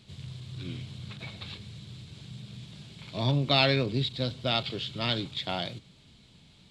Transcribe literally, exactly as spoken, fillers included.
अहंकार अधिष्ठस्ता कृष्णार इच्छाएं